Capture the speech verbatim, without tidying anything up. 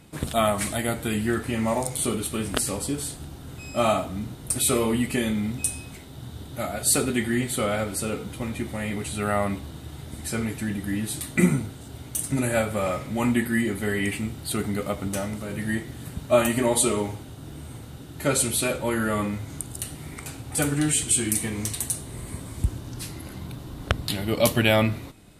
Um, I got the European model, so it displays in Celsius. Um, so you can uh, set the degree, so I have it set at twenty-two point eight, which is around seventy-three degrees. And then I have uh, one degree of variation, so it can go up and down by a degree. Uh, you can also custom set all your own temperatures, so you can you know, go up or down